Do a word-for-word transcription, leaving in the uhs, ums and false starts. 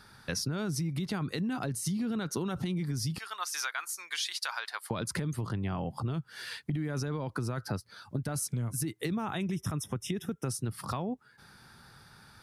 Ne? Sie geht ja am Ende als Siegerin, als unabhängige Siegerin aus dieser ganzen Geschichte halt hervor, als Kämpferin ja auch, ne? Wie du ja selber auch gesagt hast. Und dass ja. sie immer eigentlich transportiert wird, dass eine Frau